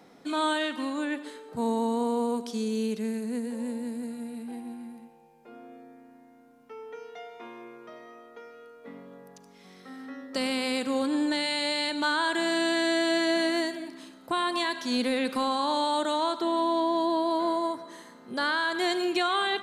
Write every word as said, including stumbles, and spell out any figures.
얼굴 보기를 때론 메마른 광야길을 걸어도 나는 결